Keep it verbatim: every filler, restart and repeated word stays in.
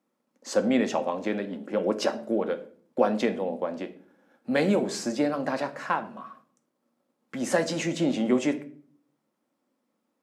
神秘的小房间的影片，我讲过的关键中的关键，没有时间让大家看嘛。比赛继续进行，尤其